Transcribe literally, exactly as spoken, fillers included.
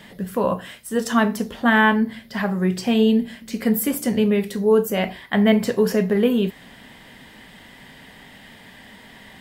before. This is a time to plan, to have a routine, to consistently move towards it, and then to also believe.